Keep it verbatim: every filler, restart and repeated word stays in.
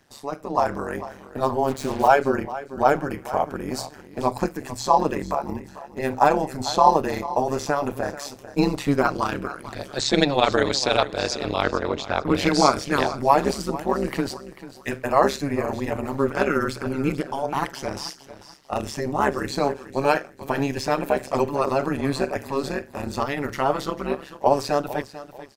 Select the library, and I'll go into library, library properties, and I'll click the consolidate button, and I will consolidate all the sound effects into that library. Okay. Assuming the library was set up as in library, which that which it was. Now, yeah. why this is important? Because at our studio we have a number of editors, and we need to all access uh, the same library. So when I, if I need the sound effects, I open that library, use it, I close it, and Zion or Travis open it. All the sound effects